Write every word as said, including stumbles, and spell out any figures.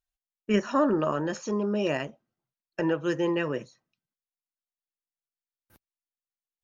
Bydd honno yn y sinemâu yn y flwyddyn newydd.